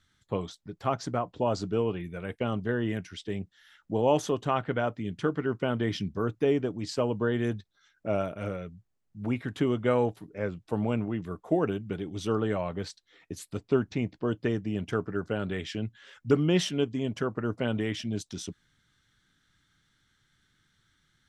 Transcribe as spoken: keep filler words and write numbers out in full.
post that talks about plausibility that I found very interesting. We'll also talk about the Interpreter Foundation birthday that we celebrated uh, a week or two ago as from when we recorded, but it was early August. It's the thirteenth birthday of the Interpreter Foundation. The mission of the Interpreter Foundation is to support